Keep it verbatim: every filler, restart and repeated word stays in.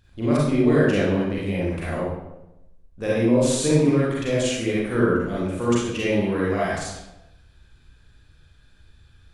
You must be aware, gentlemen, began Macao, that a most singular catastrophe occurred on the first of January last.